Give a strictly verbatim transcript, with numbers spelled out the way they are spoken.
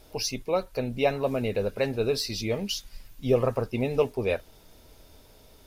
possible canviant la manera de prendre decisions i el repartiment del poder.